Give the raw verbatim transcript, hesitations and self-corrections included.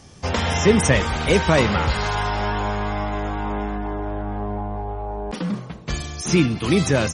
cent set F M. Sintonitzes